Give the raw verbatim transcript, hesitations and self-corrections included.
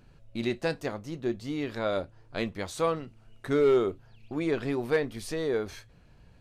il est interdit de dire euh, à une personne que, oui, Réhouven, tu sais, euh,